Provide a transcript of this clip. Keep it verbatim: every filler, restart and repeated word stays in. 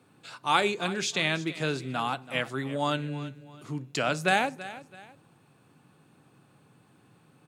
I understand because not everyone who does that